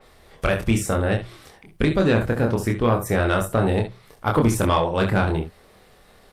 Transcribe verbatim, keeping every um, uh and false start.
predpísané. V prípade, ak takáto situácia nastane, ako by sa mal lekárniť?